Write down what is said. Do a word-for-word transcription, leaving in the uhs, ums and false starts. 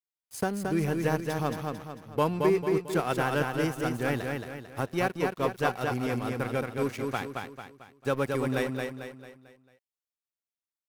सन् दुई हजार छमा बम्बे उच्च अदालतले सञ्जयलाई हतियारको कब्जा अधिनियम अन्तर्गत दोषी पाए, जबकि उनलाई